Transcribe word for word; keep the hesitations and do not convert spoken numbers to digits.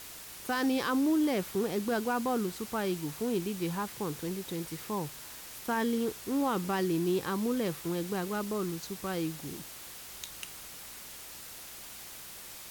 Tani amúlẹ̀ fún ẹgbẹ́ agbábọ́ọ̀lù Super Eagles fún ìdíje AFCON twenty twenty-four? Sterling Nwabali ni amúlẹ̀ fún ẹgbẹ́ agbábọ́ọ̀lù Super Eagles.